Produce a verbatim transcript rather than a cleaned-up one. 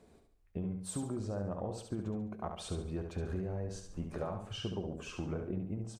Im Zuge seiner Ausbildung absolvierte Reis die Graphische Berufsschule in Innsbruck.